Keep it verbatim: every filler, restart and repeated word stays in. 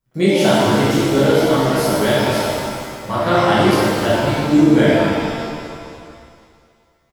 मीठ शांततेची गरज आमकां सगळ्यांक आसा. म्हाका हालींच घरांतली कूड मेळ्ळ्या.